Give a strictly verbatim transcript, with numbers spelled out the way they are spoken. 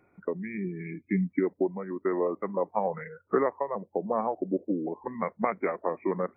ก็มีสิ่งเจือปนมาอยู่แต่ว่าสำหรับเฮาเนี่ยเวลาเขานำเข้ามาเฮาก็บ่ฮู้ว่ามันมาจากภาคส่วนนั้น